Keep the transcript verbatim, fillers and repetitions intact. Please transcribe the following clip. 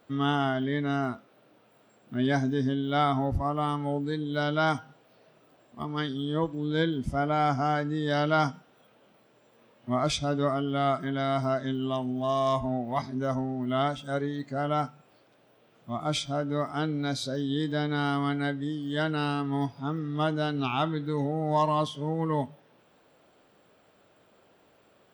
أعمالنا من يهده الله فلا مضل له ومن يضلل فلا هادي له وأشهد أن لا إله إلا الله وحده لا شريك له وأشهد أن سيدنا ونبينا محمدًا عبده ورسوله